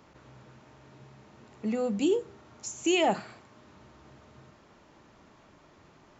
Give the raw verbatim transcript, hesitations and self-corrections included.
люби всех